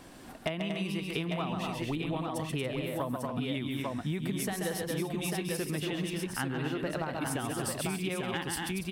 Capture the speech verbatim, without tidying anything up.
Any music in Welsh we want to hear from you. You can send us your music submissions and a little bit about yourself to studio at studio